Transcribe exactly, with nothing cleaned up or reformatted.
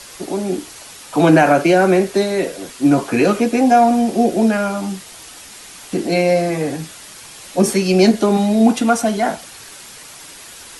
un, como narrativamente, no creo que tenga un, un, una, eh, un seguimiento mucho más allá.